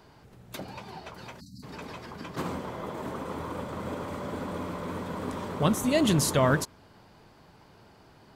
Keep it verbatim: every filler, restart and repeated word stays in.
Once the engine starts,